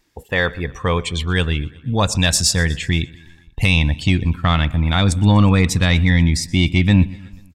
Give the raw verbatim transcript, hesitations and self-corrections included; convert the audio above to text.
therapy approach is really what's necessary to treat pain, acute and chronic. I mean, I was blown away today hearing you speak. Even